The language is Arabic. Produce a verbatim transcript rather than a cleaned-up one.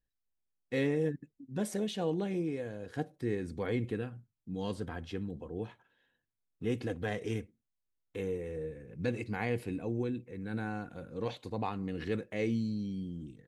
آه، بس يا باشا والله، آه، خدت اسبوعين كده مواظب على الجيم وبروح. لقيت لك بقى ايه. آه، بدأت معايا في الاول ان انا آه، رحت طبعا من غير اي